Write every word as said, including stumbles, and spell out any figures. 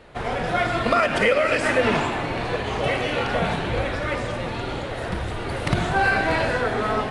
Come on, Taylor, listen to me.